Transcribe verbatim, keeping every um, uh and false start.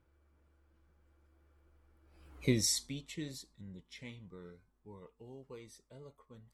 His speeches in the chamber were always eloquent